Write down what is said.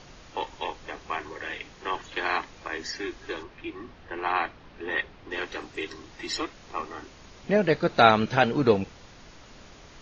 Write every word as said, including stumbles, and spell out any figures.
ออกออกจากบ้านบ่ได้นอกจากไปซื้อเครื่องกินตลาดและแนวจำเป็นที่สุดเท่านั้นแนวใดก็ตามท่านอุดม